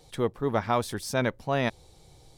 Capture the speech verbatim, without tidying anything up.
to approve a House or Senate plan